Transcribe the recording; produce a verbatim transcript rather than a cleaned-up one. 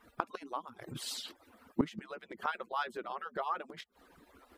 godly lives. We should be living the kind of lives that honor God, and we should